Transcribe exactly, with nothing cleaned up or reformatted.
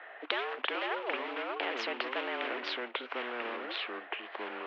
Don't know. Answer to the melon. Answer to the melon. Answer to the melon.